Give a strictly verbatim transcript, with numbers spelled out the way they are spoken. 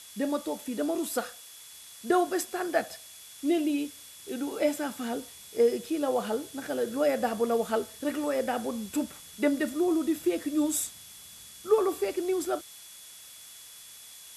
dama toog fii dama rus sax daw ba standard ne lii du Essa Faal kii la waxal naka la Lawyer Darboe la waxal rek Lawyer Darboe tub dem def loolu di fake news loolu fake news la